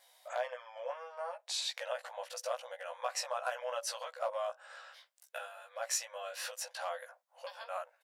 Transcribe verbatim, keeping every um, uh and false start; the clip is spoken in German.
einem Monat, genau, ich komme auf das Datum, ja genau, maximal einen Monat zurück, aber äh, maximal vierzehn Tage runterladen. Mhm.